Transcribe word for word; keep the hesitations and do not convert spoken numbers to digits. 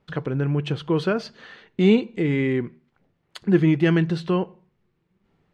que aprender muchas cosas y eh, definitivamente esto